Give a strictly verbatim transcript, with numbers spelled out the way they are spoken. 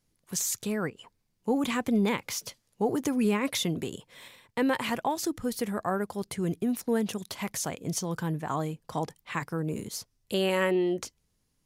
was scary. What would happen next? What would the reaction be? Emma had also posted her article to an influential tech site in Silicon Valley called Hacker News. And